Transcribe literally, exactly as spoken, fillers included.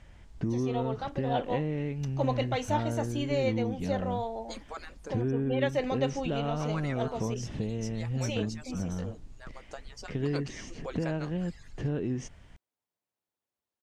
No sé si era un volcán, pero algo. Como que el paisaje es así de, de un cerro. Imponente. Como si vieras el monte Fuji, no sé, algo así. Sí, es muy sí, precioso. Sí, sí, sí. La montaña esa, fíjate, un volcán.